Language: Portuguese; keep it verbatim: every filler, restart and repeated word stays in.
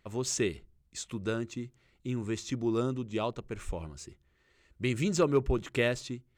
a você, estudante em um vestibulando de alta performance. Bem-vindos ao meu podcast